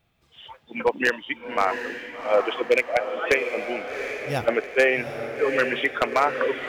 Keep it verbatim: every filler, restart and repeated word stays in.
om wat meer muziek te maken. Uh, dus dat ben ik eigenlijk meteen gaan doen. Ja. En meteen veel meer muziek gaan maken. Ook